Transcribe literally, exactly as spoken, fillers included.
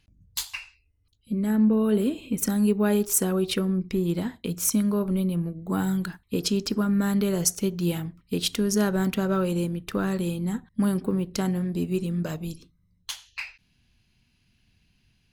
Ennamboole esangibwayo ekisaawe ky'omupiira ekisinga obunene mu ggwanga ekiyitibwa Mandela Stadium ekituuza abantu abawera emitwalo ena mu enkumi ttaano mu bibiri mu babiri.